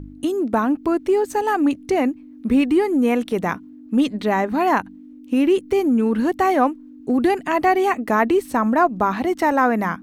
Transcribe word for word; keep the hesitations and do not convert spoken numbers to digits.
ᱤᱧ ᱵᱟᱝ ᱯᱟᱹᱛᱭᱟᱹᱣ ᱥᱟᱞᱟᱜ ᱢᱤᱫᱴᱟᱝ ᱵᱷᱤᱰᱤᱭᱳᱧ ᱧᱮᱞ ᱠᱮᱫᱟ ᱢᱤᱫ ᱰᱨᱟᱭᱵᱷᱟᱨᱟᱜ ᱦᱤᱲᱤᱡ ᱛᱮ ᱧᱩᱨᱦᱟᱹ ᱛᱟᱭᱚᱢ ᱩᱰᱟᱹᱱ ᱟᱰᱟ ᱨᱮᱭᱟᱜ ᱜᱟᱹᱰᱤ ᱥᱟᱢᱲᱟᱣ ᱵᱟᱦᱨᱮ ᱪᱟᱞᱟᱣ ᱮᱱᱟ ᱾